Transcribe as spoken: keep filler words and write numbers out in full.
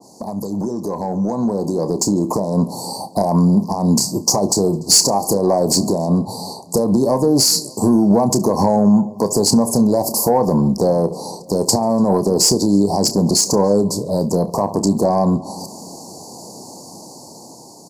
and they will go home one way or the other to Ukraine um, and try to start their lives again. There'll be others who want to go home, but there's nothing left for them. Their their town or their city has been destroyed, uh, their property gone.